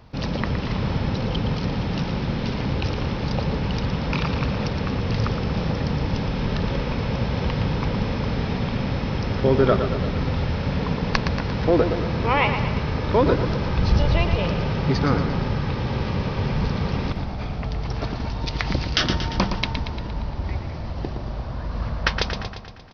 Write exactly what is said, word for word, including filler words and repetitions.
Hold it up. Hold it. Why? Hold it. Still drinking. He's not.